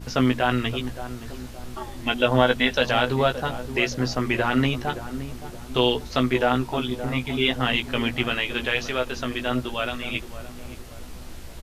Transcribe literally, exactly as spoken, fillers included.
संविधान नहीं, मतलब हमारा देश आज़ाद हुआ था, देश में संविधान नहीं था, तो संविधान को लिखने के लिए हाँ एक कमेटी बनाएगी, तो जाहिर सी बात है संविधान दोबारा नहीं लिख